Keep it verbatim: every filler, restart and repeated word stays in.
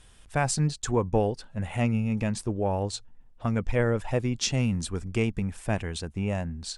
Fastened to a bolt and hanging against the walls hung a pair of heavy chains with gaping fetters at the ends.